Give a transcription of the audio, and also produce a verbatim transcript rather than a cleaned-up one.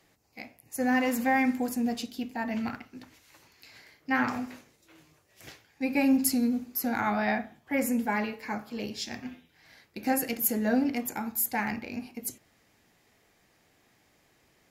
Okay, so that is very important that you keep that in mind. Now, we're going to, to our present value calculation. Because it's a loan, it's outstanding. It's